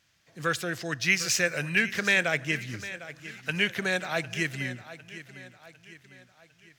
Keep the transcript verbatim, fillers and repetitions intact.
In verse thirty-four, Jesus said, a new command I give you. A new command I give you.